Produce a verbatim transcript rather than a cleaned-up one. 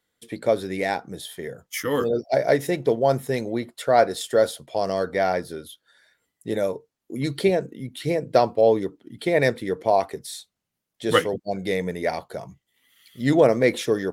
because of the atmosphere. Sure. You know, I, I think the one thing we try to stress upon our guys is, you know, you can't you can't dump all your you can't empty your pockets just right. for one game and the outcome. You want to make sure your